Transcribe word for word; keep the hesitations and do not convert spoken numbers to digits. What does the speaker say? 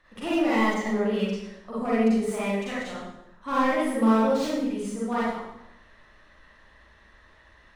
King read and relieved, according to the saying of Churchill, hard as the marble chimney pieces of Whitehall.